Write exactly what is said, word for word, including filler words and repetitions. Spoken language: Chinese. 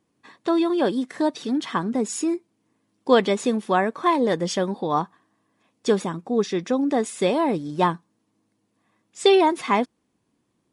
都拥有一颗平常的心，过着幸福而快乐的生活，就像故事中的随尔一样。虽然财